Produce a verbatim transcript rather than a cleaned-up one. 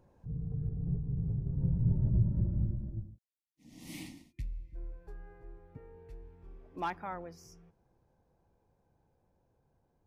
My car was